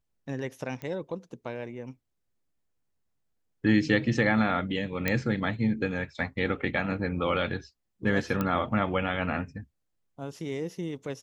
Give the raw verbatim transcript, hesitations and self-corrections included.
En el extranjero, ¿cuánto te pagarían? Sí, si aquí se gana bien con eso, imagínate en el extranjero que ganas en dólares. Debe ser Así, una, una buena ganancia. así es, y pues